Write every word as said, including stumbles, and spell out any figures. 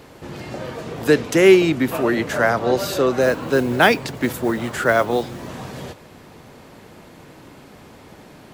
the day before you travel so that the night before you travel